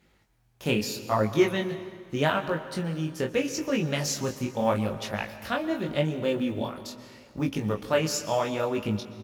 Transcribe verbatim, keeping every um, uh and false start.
case are given the opportunity to basically mess with the audio track, kind of in any way we want. We can replace audio, we can